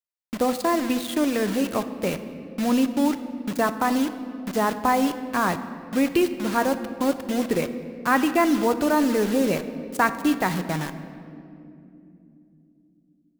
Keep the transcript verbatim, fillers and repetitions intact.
ᱫᱚᱥᱟᱨ ᱵᱤᱥᱥᱚ ᱞᱟᱹᱲᱦᱟᱹᱭ ᱚᱠᱛᱮ ᱢᱚᱱᱤᱯᱩᱨ, ᱡᱟᱯᱟᱱᱤ, ᱡᱟᱨᱯᱟᱭᱤ ᱟᱨ ᱵᱨᱤᱴᱤᱥ ᱵᱷᱟᱨᱚᱛ ᱯᱷᱟᱹᱫ ᱢᱩᱫᱽᱨᱮ ᱟᱹᱰᱤᱜᱟᱱ ᱵᱚᱛᱚᱨᱟᱱ ᱞᱟᱹᱲᱦᱟᱹᱭ ᱨᱮ ᱥᱟᱹᱠᱷᱤᱭ ᱛᱟᱦᱮᱸ ᱠᱟᱱᱟ ᱾